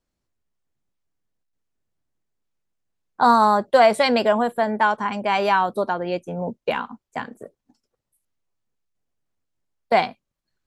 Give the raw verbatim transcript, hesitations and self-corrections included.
呃，对，所以每个人会分到他应该要做到的业绩目标，这样子。对。